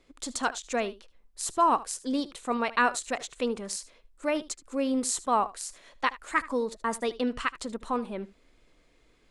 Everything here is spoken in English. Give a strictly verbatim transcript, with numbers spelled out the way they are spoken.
to touch Drake. Sparks leaped from my outstretched fingers, great green sparks that crackled as they impacted upon him.